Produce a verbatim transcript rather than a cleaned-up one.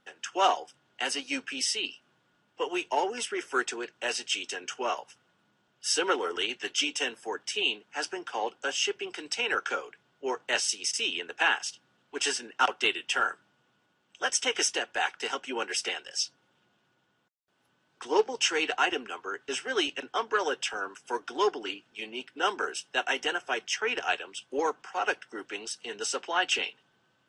and twelve as a U P C, but we always refer to it as a G ten twelve. Similarly, the G ten fourteen has been called a Shipping Container Code, or S C C, in the past, which is an outdated term. Let's take a step back to help you understand this. Global Trade Item Number is really an umbrella term for globally unique numbers that identify trade items or product groupings in the supply chain.